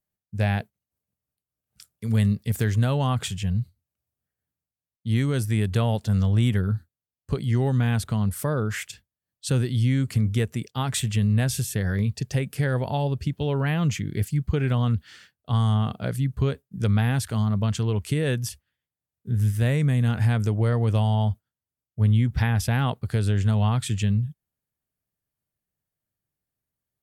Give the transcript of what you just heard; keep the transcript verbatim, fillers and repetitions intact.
that when if there's no oxygen, you as the adult and the leader put your mask on first so that you can get the oxygen necessary to take care of all the people around you. If you put it on, uh, if you put the mask on a bunch of little kids, they may not have the wherewithal when you pass out because there's no oxygen